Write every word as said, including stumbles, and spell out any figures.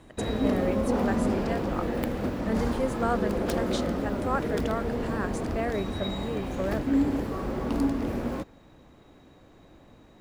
Narrates of Leslie Dedlock, and in his love and protection had thought her dark past buried from view forever.